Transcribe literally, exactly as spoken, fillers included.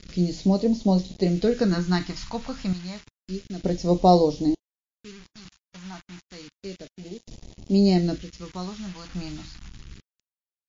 Смотрим, смотрим только на знаки в скобках и меняем их на противоположные. Знак не стоит, это плюс. Меняем на противоположный, будет минус.